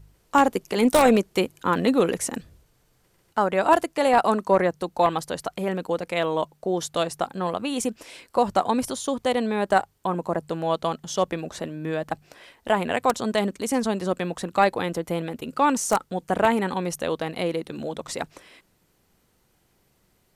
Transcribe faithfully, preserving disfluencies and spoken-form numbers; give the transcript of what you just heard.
Artikkelin toimitti Anni Gulliksen. Audioartikkelia on korjattu kolmastoista helmikuuta kello kuusitoista nolla viisi. Kohta omistussuhteiden myötä on korjattu muotoon sopimuksen myötä. Rähinä Records on tehnyt lisensointisopimuksen Kaiku Entertainmentin kanssa, mutta Rähinän omistajuuteen ei liity muutoksia.